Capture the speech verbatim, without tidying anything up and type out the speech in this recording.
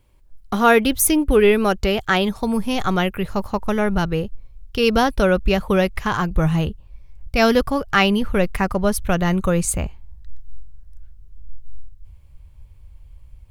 হৰদীপ সিং পুৰীৰ মতে আইনসমূহে আমাৰ কৃষকসকলৰ বাবে কেইবা তৰপীয়া সুৰক্ষা আগবঢ়াই তেওঁলোকক আইনী সুৰক্ষাকৱচ প্ৰদান কৰিছে।